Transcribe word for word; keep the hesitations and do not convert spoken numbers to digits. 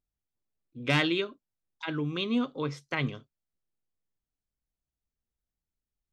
¿Galio, aluminio o estaño?